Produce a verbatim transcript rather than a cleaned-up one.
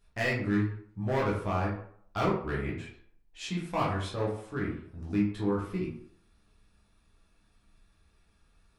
Angry, mortified, outraged, she fought herself free and leaped to her feet.